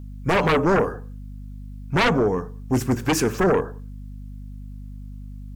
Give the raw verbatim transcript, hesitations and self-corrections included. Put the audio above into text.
Not my war. My war was with Visser four.